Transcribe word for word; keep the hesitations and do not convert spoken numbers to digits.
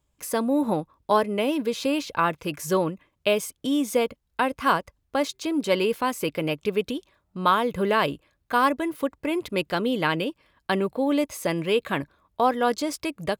समूहों और नए विशेष आर्थिक ज़ोन एस ई ज़ेड अर्थात् पश्चिम जलेफ़ा से कनेक्टिविटी, माल ढुलाई, कार्बन फ़ुटप्रिंट में कमी लाने, अनुकूलित संरेखण और लॉजिस्टिक